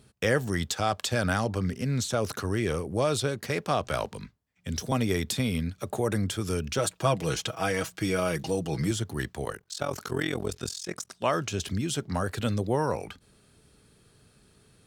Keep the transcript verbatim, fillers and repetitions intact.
Every top ten album in South Korea was a K-pop album. In twenty eighteen, according to the just-published I F P I Global Music Report, South Korea was the sixth largest music market in the world.